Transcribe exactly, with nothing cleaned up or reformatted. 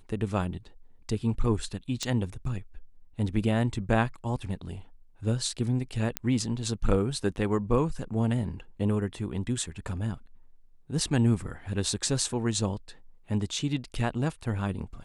They divided, taking post at each end of the pipe, and began to back alternately, thus giving the cat reason to suppose that they were both at one end in order to induce her to come out. This maneuver had a successful result, and the cheated cat left her hiding place.